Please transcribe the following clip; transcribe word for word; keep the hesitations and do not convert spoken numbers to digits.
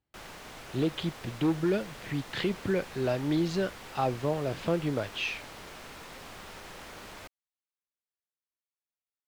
L'équipe double puis triple la mise avant la fin du match.